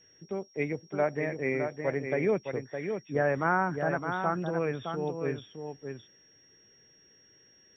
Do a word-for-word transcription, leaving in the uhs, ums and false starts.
ellos planean eh, cuarenta y ocho, y además y están además acusando, acusando en su, en su